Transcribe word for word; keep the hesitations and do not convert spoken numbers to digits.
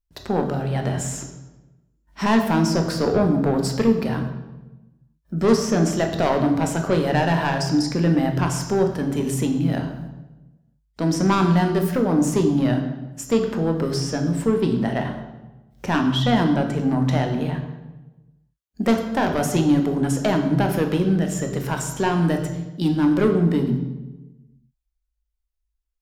påbörjades. Här fanns också ångbåtsbrygga. Bussen släppte av de passagerare här som skulle med passbåten till Singö. De som anlände från Singö steg på bussen och for vidare, kanske ända till Norrtälje. Detta var Singöbornas enda förbindelse till fastlandet innan bron byggdes.